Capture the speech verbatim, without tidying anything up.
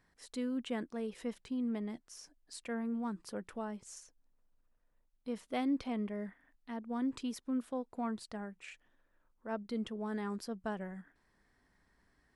Stew gently fifteen minutes, stirring once or twice. If then tender, add one teaspoonful cornstarch rubbed into one ounce of butter.